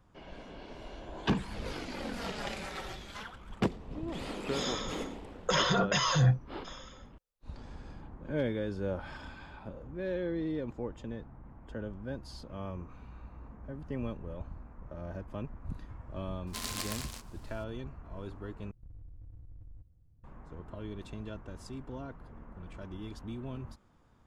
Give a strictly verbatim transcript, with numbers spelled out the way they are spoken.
Alright guys, uh, very unfortunate turn of events. Um, everything went well. I uh, had fun. Um, again, battalion, always breaking. So we're probably going to change out that C block. I'm going to try the E X B one.